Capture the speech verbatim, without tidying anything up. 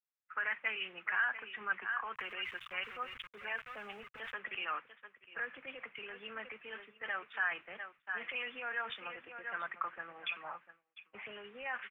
Χώρα στα ελληνικά, το σημαντικότερο ίσως έργο της σπουδαίας φεμινίστριας Αντριλότη. Πρόκειται για τη συλλογή με τίτλο Sister Outsider, μια συλλογή ορόσημο για το θεματικό φεμινισμό. Η συλλογή αυτή